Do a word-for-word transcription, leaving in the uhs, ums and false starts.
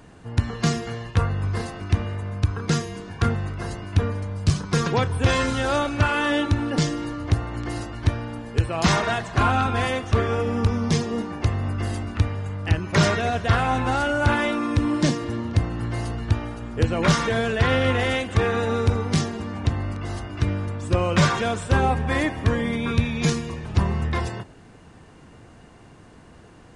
What's in your mind is all that's coming true. And further down the line is what you're leading to. So let yourself be free.